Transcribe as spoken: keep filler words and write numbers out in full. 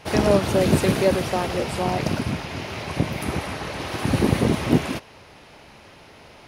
can also see what the other side looks like.